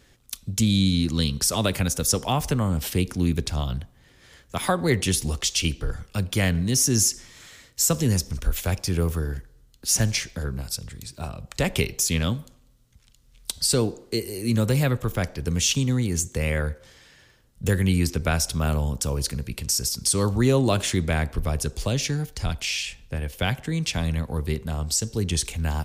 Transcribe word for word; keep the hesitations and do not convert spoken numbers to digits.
D-links, all that kind of stuff. So often on a fake Louis Vuitton, the hardware just looks cheaper. Again, this is something that's been perfected over centuries, or not centuries, uh, decades, you know? So, it, you know, they have it perfected. The machinery is there. They're going to use the best metal. It's always going to be consistent. So a real luxury bag provides a pleasure of touch that a factory in China or Vietnam simply just cannot